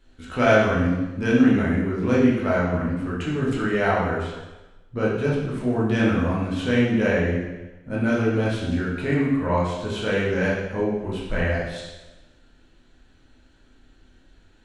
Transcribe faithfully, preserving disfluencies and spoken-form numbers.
Clavering then remained with Lady Clavering for two or three hours, but just before dinner on the same day, another messenger came across to say that hope was past.